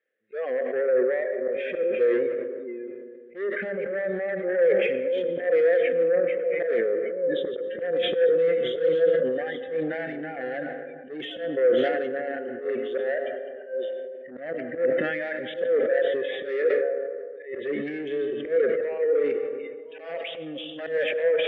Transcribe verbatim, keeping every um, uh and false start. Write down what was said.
dock where they rock the ship be, here comes one my direction. Somebody actually runs for hair. This is a twenty-seven inch Zenith from nineteen ninety-nine, December of ninety-nine to be exact. And the only good thing I can say about this set is it uses better quality Thompson slash R C